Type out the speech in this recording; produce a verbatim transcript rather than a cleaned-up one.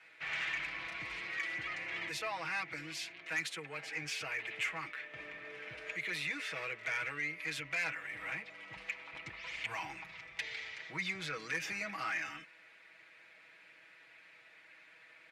This all happens thanks to what's inside the trunk. Because you thought a battery is a battery, right? Wrong. We use a lithium ion.